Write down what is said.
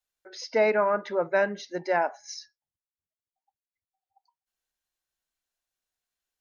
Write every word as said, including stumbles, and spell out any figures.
stayed on to avenge the deaths.